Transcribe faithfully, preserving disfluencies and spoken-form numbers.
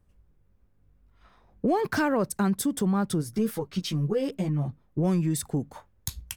one carrot and two tomatoes dey for kitchen wey Eno wan use cook.